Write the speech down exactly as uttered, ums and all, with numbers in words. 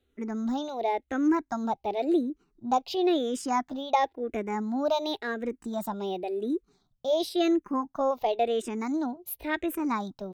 ಸಾವಿರದ ಒಂಬೈನೂರ ತೊಂಬತ್ತೊಂಬತ್ತರಲ್ಲಿ ದಕ್ಷಿಣ ಏಷ್ಯಾ ಕ್ರೀಡಾಕೂಟದ ಮೂರನೇ ಆವೃತ್ತಿಯ ಸಮಯದಲ್ಲಿ ಏಷ್ಯನ್ ಖೋ ಖೋ ಫೆಡರೇಷನ್ ಅನ್ನು ಸ್ಥಾಪಿಸಲಾಯಿತು.